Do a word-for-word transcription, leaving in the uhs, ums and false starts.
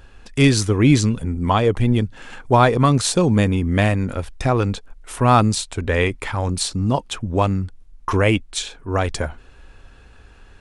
is the reason, in my opinion, why among so many men of talent, France today counts not one great writer.